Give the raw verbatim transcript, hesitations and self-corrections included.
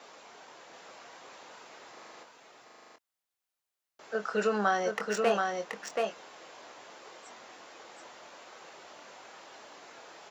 그 그룹만의 그 특색. 그룹만의 특색.